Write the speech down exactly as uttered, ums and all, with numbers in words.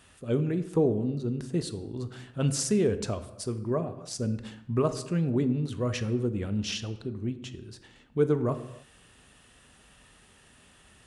only thorns and thistles, and sere tufts of grass, and blustering winds rush over the unsheltered reaches, where the rough